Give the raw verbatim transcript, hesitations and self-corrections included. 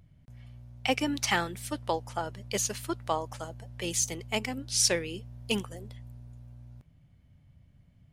Egham Town Football Club is a football club based in Egham, Surrey, England.